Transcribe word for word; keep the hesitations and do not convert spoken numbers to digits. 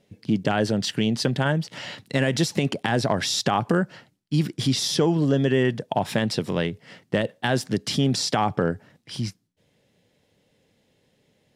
he dies on screen sometimes. And I just think as our stopper, he's so limited offensively that as the team stopper, he's